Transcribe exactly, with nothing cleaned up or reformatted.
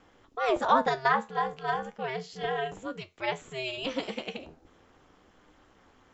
Why is all the last last last question so depressing?